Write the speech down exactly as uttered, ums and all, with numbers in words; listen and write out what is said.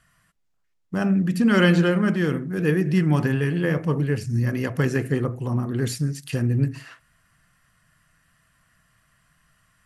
Ben bütün öğrencilerime diyorum ödevi dil modelleriyle yapabilirsiniz. Yani yapay zeka ile kullanabilirsiniz. Kendini